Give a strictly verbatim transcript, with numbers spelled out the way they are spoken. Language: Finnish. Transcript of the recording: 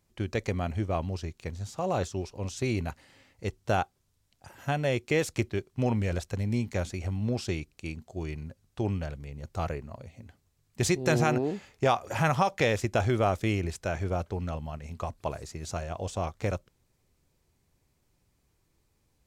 tekemään hyvää musiikkia, niin sen salaisuus on siinä, että hän ei keskity mun mielestäni niinkään siihen musiikkiin kuin tunnelmiin ja tarinoihin. Ja sitten mm-hmm. hän, ja hän hakee sitä hyvää fiilistä ja hyvää tunnelmaa niihin kappaleisiinsa ja osaa kertoa